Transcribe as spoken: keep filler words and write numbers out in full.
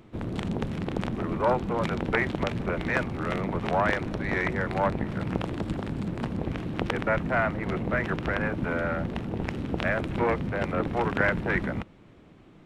But it was also in this basement, the men's room with the Y M C A here in Washington. At that time, he was fingerprinted uh, and booked and the photograph taken.